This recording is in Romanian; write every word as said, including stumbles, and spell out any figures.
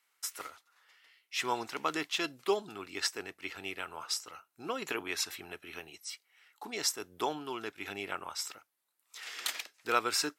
noastră. Și m-am întrebat de ce Domnul este neprihănirea noastră. Noi trebuie să fim neprihăniți. Cum este Domnul neprihănirea noastră? De la verset